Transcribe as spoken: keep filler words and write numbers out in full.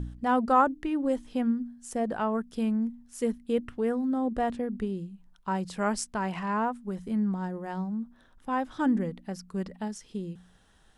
Now God be with him, said our king, sith it will no better be. I trust I have within my realm five hundred as good as he.